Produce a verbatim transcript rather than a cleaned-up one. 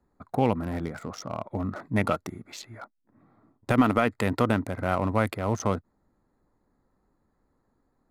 kolme neljäsosaa on negatiivisia. Tämän väitteen todenperää on vaikea osoittaa.